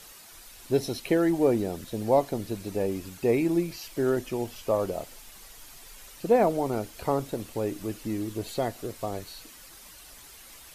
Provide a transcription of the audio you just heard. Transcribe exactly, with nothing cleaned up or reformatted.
This is Kerry Williams, and welcome to today's Daily Spiritual Startup. Today I want to contemplate with you the sacrifice.